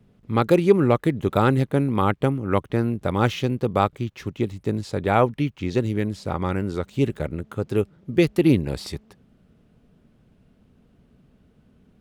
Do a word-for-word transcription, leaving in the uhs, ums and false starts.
مگر یِم لۄکٕٹۍ دُکان ہٮ۪کَن ماٹم، لۄکٹٮ۪ن تماشن تہٕ باقی چھُٹین ہٕنٛدٮ۪ن سجاوٹی چیزن ہِوٮ۪ن سامانن ذخیرٕ کرنہٕ خٲطرٕ بہترین ٲسِتھ ۔